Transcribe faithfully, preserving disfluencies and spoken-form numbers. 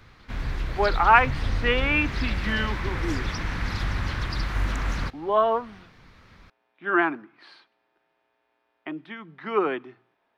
But I say to you who hear, love your enemies and do good